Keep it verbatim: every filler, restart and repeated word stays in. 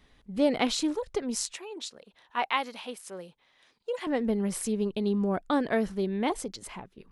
Then, as she looked at me strangely, I added hastily, "You haven't been receiving any more unearthly messages, have you?"